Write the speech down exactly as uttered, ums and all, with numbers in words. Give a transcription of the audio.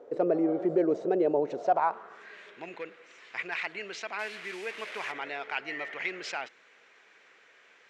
ثم اللي في باله الثمانيه ماهوش السبعه ممكن احنا حالين من السبعه البيروات مفتوحه، معناها قاعدين مفتوحين من الساعه